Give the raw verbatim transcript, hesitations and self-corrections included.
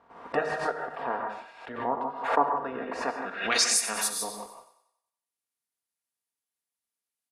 Desperate for cash, Dumont promptly accepted Weston's Council's offer.